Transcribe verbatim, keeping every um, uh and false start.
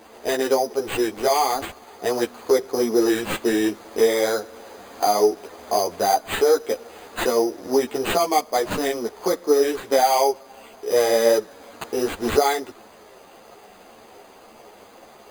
and it opens the exhaust, and we quickly release the air out of that circuit. So we can sum up by saying the quick release valve uh, is designed to